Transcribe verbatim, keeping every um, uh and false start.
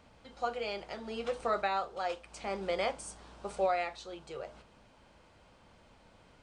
Plug it in and leave it for about like ten minutes before I actually do it.